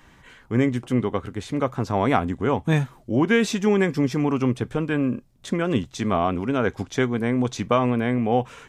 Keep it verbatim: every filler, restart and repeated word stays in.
은행 집중도가 그렇게 심각한 상황이 아니고요. 네. 오 대 시중은행 중심으로 좀 재편된 측면은 있지만 우리나라의 국책은행, 뭐 지방은행, 뭐